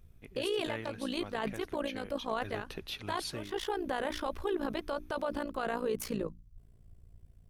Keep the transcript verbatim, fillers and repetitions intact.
এই এলাকাগুলির রাজ্যে পরিণত হওয়াটা তার প্রশাসন দ্বারা সফলভাবে তত্ত্বাবধান করা হয়েছিল।